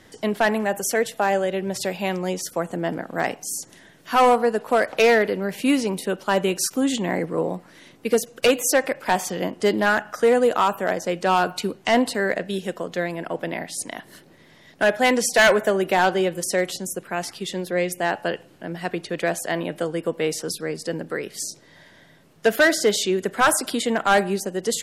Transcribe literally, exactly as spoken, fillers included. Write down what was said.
in finding that the search violated Mister Hanley's Fourth Amendment rights. However, the court erred in refusing to apply the exclusionary rule because Eighth Circuit precedent did not clearly authorize a dog to enter a vehicle during an open-air sniff. Now, I plan to start with the legality of the search since the prosecution's raised that, but I'm happy to address any of the legal bases raised in the briefs. The first issue, the prosecution argues that the district